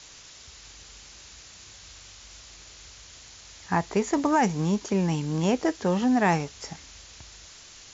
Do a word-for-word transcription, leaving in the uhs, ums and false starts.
А ты соблазнительный, мне это тоже нравится.